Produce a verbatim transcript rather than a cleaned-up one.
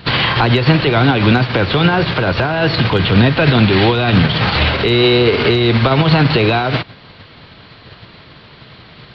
Ayer se entregaron algunas personas, frazadas y colchonetas donde hubo daños. Eh, eh, vamos a entregar